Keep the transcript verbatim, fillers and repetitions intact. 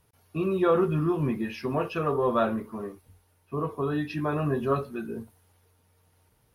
این یارو دروغ میگه، شما چرا باور میکنین؟ تو رو خدا یکی منو نجات بده.